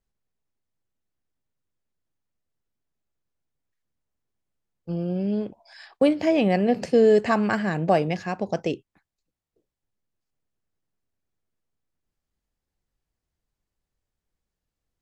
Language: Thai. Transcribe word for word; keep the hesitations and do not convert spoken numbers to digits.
อืมอุ้ยถ้าอย่างนั้นก็คือทำอาหารบ่อยไหมคะปกติ